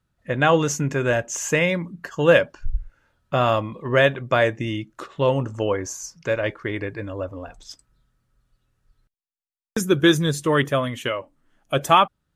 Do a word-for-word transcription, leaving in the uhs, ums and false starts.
And now listen to that same clip um, read by the cloned voice that I created in eleven Labs. This is the Business Storytelling Show. A top